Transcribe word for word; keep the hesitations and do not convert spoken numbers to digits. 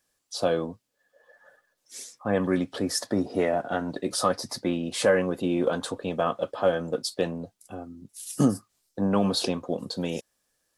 So I am really pleased to be here and excited to be sharing with you and talking about a poem that's been um, enormously important to me.